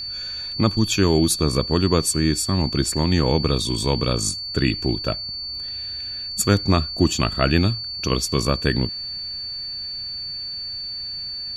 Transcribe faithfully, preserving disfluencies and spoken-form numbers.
Napućio usta za poljubac i samo prislonio obraz uz obraz tri puta. Cvetna kućna haljina, čvrsto zategnut